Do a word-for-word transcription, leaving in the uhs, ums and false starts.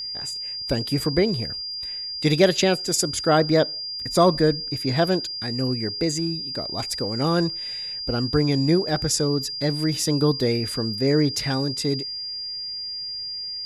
Thank you for being here. Did you get a chance to subscribe yet? It's all good. If you haven't, I know you're busy, you got lots going on, but I'm bringing new episodes every single day from very talented